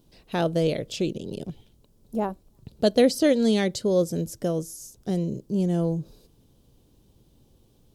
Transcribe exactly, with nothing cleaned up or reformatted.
how they are treating you. Yeah. But there certainly are tools and skills and, you know,